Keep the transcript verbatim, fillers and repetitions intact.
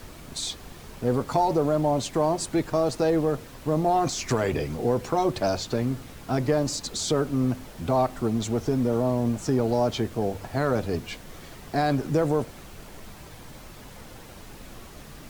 They were called the Remonstrants because they were remonstrating or protesting against certain doctrines within their own theological heritage. And there were